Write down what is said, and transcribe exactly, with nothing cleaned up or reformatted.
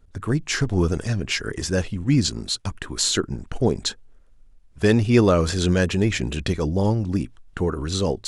The great trouble with an amateur is that he reasons up to a certain point. Then he allows his imagination to take a long leap toward a result.